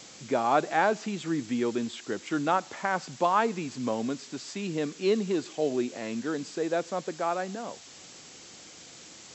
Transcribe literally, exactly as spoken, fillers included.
God, as he's revealed in Scripture, not pass by these moments to see him in his holy anger and say, that's not the God I know.